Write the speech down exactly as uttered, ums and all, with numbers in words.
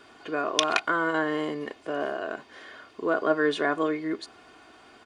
about a lot on the Wet Lovers Ravelry groups.